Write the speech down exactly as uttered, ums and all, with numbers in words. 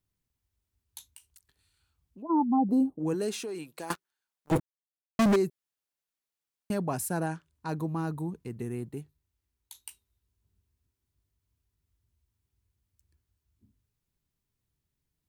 Nwa amadi Wole Soyinka bụ onye na-eti ihe gbasara agụmagụ ederede.